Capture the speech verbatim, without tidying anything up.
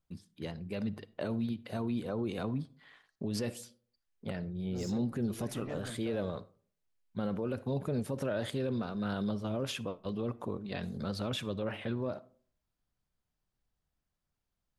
يعني جامد قوي قوي قوي قوي وذكي. يعني ممكن بالظبط، الفترة ذكي جدا الأخيرة فعلا. ما, ما أنا بقول لك ممكن الفترة الأخيرة ما ما, ما ظهرش بأدوار كو يعني ما ظهرش بأدوار حلوة.